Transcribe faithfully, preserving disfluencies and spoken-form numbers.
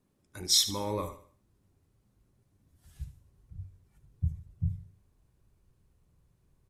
and smaller.